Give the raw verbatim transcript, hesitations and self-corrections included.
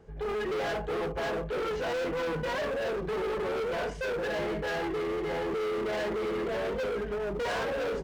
Tuljato tartusa i governo duro, la sovreda, lina, lina, lina, lina,